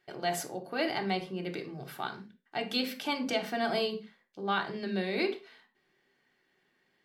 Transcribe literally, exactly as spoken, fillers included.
less awkward and making it a bit more fun. A GIF can definitely lighten the mood.